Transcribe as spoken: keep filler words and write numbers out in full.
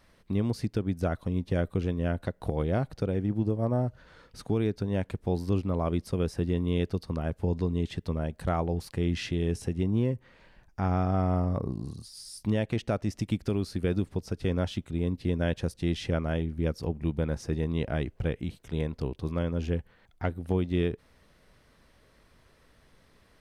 Nemusí to byť zákonite akože nejaká koja, ktorá je vybudovaná. Skôr je to nejaké pozdĺžné lavicové sedenie, je to to najpohodlnejšie, to najkráľovskejšie sedenie. A z nejakej štatistiky, ktorú si vedú v podstate aj naši klienti, je najčastejšie a najviac obľúbené sedenie aj pre ich klientov. To znamená, že ak vojde